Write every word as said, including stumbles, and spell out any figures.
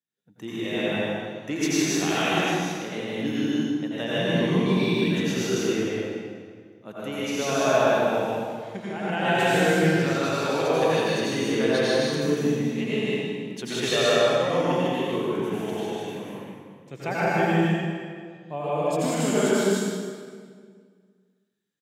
Det er det til sejt at vide, at der er en unik interesseret. Og det er så så vi sætter så tak for det. Og